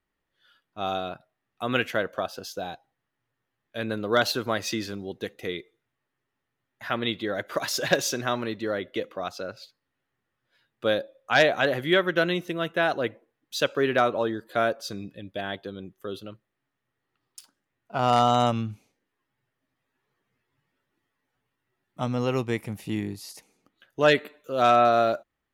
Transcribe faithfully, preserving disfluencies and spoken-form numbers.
Uh, I'm going to try to process that. And then the rest of my season will dictate how many deer I process and how many deer I get processed. But I, I have you ever done anything like that? Like separated out all your cuts and, and bagged them and frozen them? Um, I'm a little bit confused. Like, uh,